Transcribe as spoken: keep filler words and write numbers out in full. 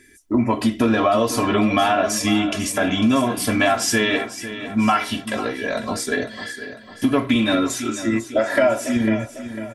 un poquito elevado sobre un mar así cristalino, se me hace mágica la idea, no sé. ¿Tú qué opinas? Sí, sí, ajá, sí.